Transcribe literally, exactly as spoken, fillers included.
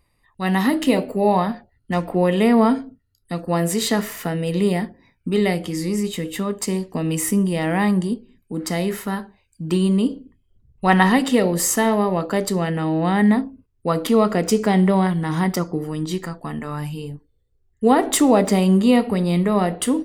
Wana haki ya kuoa na kuolewa na kuanzisha familia bila ya kizuizi chochote kwa misingi ya rangi, utaifa, dini. Wana haki ya usawa wakati wanaoana, wakiwa katika ndoa na hata kuvunjika kwa ndoa hiyo. Watu wataingia kwenye ndoa tu